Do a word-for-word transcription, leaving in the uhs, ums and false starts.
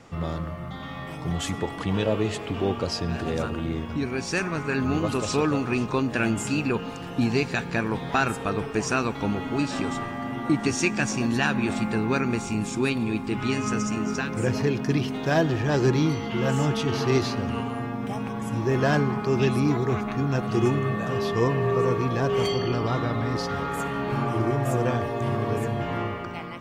Mano, como si por primera vez tu boca se entreabriera. Y reservas del mundo solo un rincón tranquilo y dejas caer los párpados pesados como juicios y te secas sin labios y te duermes sin sueño y te piensas sin sangre. Tras el cristal ya gris la noche cesa y del alto de libros que una trunca sombra dilata por la vaga mesa.